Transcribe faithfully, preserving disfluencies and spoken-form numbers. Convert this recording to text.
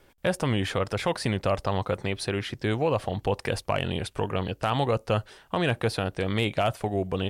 Ezt a műsort a sokszínű tartalmakat népszerűsítő Vodafone Podcast Pioneers programja támogatta, aminek köszönhetően még átfogóbban és